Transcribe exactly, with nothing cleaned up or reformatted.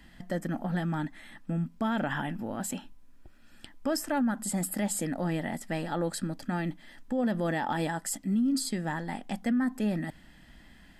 näyttäytynyt olemaan mun parhain vuosi. Posttraumaattisen stressin oireet vei aluksi mut noin puolen vuoden ajaksi niin syvälle, että mä tiennyt,